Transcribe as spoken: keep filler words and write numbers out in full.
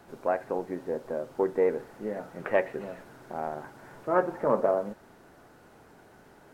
the black soldiers at uh, Fort Davis yeah. in Texas. Yeah. Uh, so how did this come about? I mean,